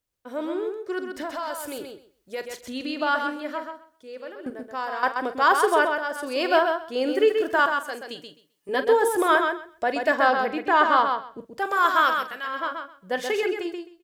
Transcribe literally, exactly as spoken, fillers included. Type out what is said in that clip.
अहं क्रुद्धः अस्मि यत् टीवी वाहिन्यः केवलं नकारात्मकासु वार्तासु एव केन्द्रीकृताः सन्ति, न तु अस्मान् परितः घटिताः उत्तमाः घटनाः दर्शयन्ति।